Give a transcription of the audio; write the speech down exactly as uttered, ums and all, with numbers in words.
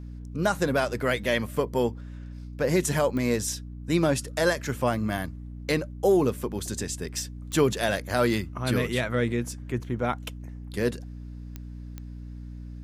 nothing about the great game of football, but here to help me is the most electrifying man in all of football statistics, George Elek. How are you, Hi, George? Mate. Yeah, very good. Good to be back. Good.